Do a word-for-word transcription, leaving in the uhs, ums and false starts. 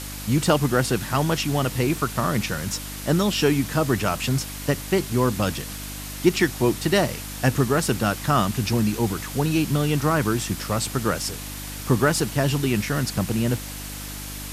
You tell Progressive how much you want to pay for car insurance, and they'll show you coverage options that fit your budget. Get your quote today at Progressive dot com to join the over twenty-eight million drivers who trust Progressive. Progressive Casualty Insurance Company and